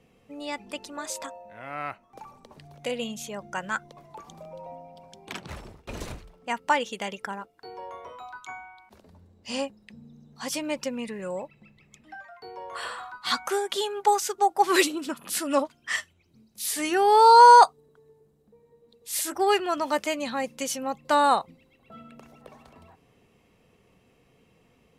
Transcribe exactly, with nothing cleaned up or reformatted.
にやってきました。どれにしようかな。やっぱり左から。え、初めて見るよ。白銀ボスボコブリンの角強ー。すごいものが手に入ってしまった。